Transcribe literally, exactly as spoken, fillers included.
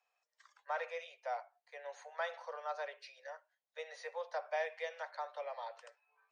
Margherita, che non fu mai incoronata regina, venne sepolta a Bergen accanto alla madre.